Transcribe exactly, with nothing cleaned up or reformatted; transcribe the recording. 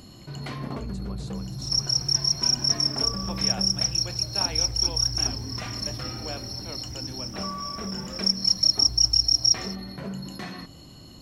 To my side to side. Cofia, mae hi wedi dau o'r gloch naw, felly gweld cyrff yn yw yna.